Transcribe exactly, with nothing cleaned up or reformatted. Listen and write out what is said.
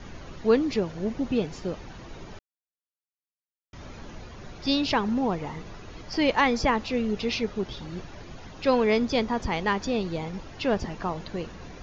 闻者无不变色。金上默然，遂按下治愈之事不提。众人见他采纳谏言，这才告退。